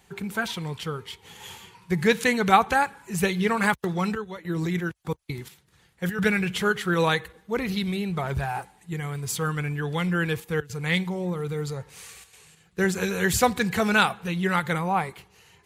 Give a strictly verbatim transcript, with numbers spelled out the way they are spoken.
confessional church. The good thing about that is that you don't have to wonder what your leaders believe. Have you ever been in a church where you're like, what did he mean by that, you know, in the sermon? And you're wondering if there's an angle or there's a there's a, there's something coming up that you're not going to like.